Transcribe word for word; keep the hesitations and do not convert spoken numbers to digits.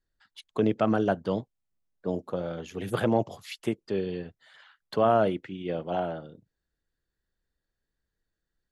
Tu te connais pas mal là-dedans. Donc, euh, je voulais vraiment profiter de toi et puis euh, voilà,